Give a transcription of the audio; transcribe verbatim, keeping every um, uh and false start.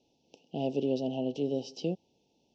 I have videos on how to do this too.